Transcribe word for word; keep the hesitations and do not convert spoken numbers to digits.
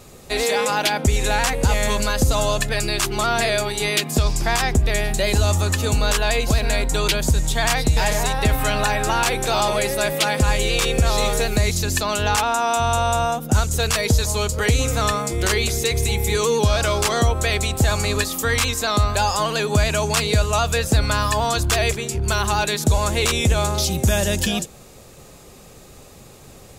How that be lacking. I put my soul up in this mud, hell yeah, it's so practice. They love accumulation when they do the subtraction. I see different like Lyco, always left like hyena. She tenacious on love, I'm tenacious with breeze on. three sixty view of the world, baby, tell me what's freeze on. The only way to win your love is in my arms, baby. My heart is gon' heat up. She better keep